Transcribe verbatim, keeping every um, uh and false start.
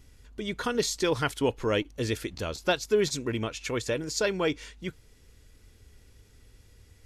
but you kind of still have to operate as if it does. That's there isn't really much choice there. And in the same way, you